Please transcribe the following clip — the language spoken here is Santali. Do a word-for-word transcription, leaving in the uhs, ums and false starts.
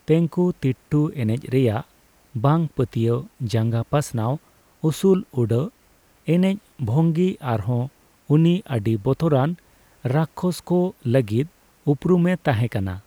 ᱛᱮᱝᱠᱩᱛᱤᱴᱴᱩ ᱮᱱᱮᱡ ᱨᱮᱭᱟᱜ ᱵᱟᱝ ᱯᱟᱹᱛᱭᱟᱹᱣ, ᱡᱟᱸᱜᱟ ᱯᱟᱥᱱᱟᱣ, ᱩᱥᱩᱞ ᱩᱰᱟᱹᱜ ᱮᱱᱮᱡ ᱵᱷᱚᱝᱜᱤ ᱟᱨᱦᱚᱸ ᱩᱱᱤ ᱟᱹᱰᱤ ᱵᱚᱛᱚᱨᱟᱱ ᱨᱟᱠᱠᱷᱚᱥ ᱠᱚ ᱞᱟᱹᱜᱤᱫ ᱩᱯᱨᱩᱢᱮ ᱛᱟᱦᱮᱸ ᱠᱟᱱᱟ ᱾